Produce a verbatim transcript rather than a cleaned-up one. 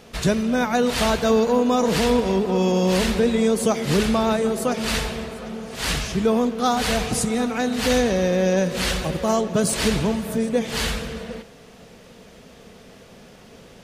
جمع القادة وأمرهم باليصح والما يصح، شلون قادة حسين عنده أبطال بس كلهم فلح.